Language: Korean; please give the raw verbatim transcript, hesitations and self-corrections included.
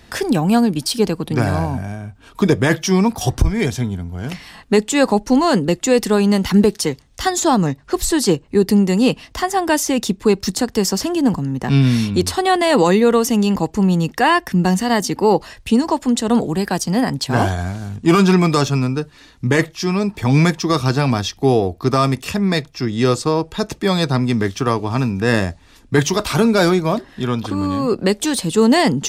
큰 영향을 미치게 되거든요. 네. 근데 맥주는 거품이 왜 생기는 거예요? 맥주의 거품은 맥주에 들어있는 단백질, 탄수화물, 흡수지 요 등등이 탄산가스의 기포에 부착돼서 생기는 겁니다. 음. 이 천연의 원료로 생긴 거품이니까 금방 사라지고 비누 거품처럼 오래가지는 않죠. 네. 이런 질문도 하셨는데 맥주는 병맥주가 가장 맛있고 그다음이 캔맥주 이어서 페트병에 담긴 맥주라고 하는데 맥주가 다른가요, 이건? 이런 질문이에요. 그 맥주 제조는